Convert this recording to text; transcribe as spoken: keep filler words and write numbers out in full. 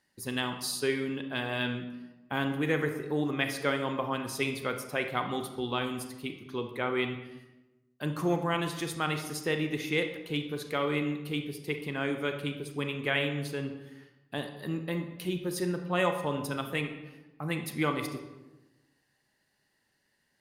It's announced soon. Um, and with everything, all the mess going on behind the scenes, we've had to take out multiple loans to keep the club going. And Corberan has just managed to steady the ship, keep us going, keep us ticking over, keep us winning games, and and and keep us in the playoff hunt. And I think, I think to be honest,